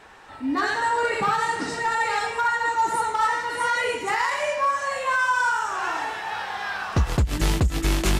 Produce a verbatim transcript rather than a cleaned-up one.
నందమూరి బాలకృష్ణ గారి అభిమానుల కోసం మరొకసారి జై బాలయ్య.